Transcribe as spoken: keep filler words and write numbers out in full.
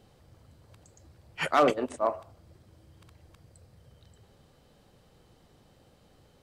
I don't even know.